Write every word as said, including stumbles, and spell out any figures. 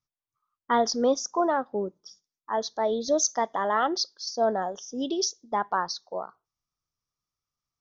Els més coneguts als Països Catalans són els ciris de Pasqua.